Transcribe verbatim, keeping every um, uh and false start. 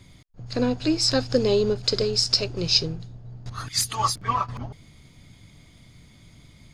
Can I please have the name of today's technician? Christos Milagro.